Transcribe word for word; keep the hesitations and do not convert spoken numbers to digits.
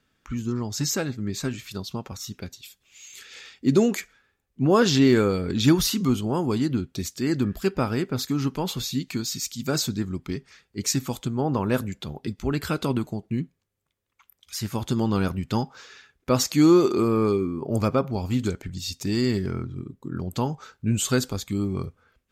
plus de gens. C'est ça le message du financement participatif. Et donc, moi, j'ai euh, j'ai aussi besoin, vous voyez, de tester, de me préparer, parce que je pense aussi que c'est ce qui va se développer, et que c'est fortement dans l'air du temps. Et pour les créateurs de contenu, c'est fortement dans l'air du temps, parce que euh, on va pas pouvoir vivre de la publicité euh, longtemps, d'une serait-ce parce que... Euh,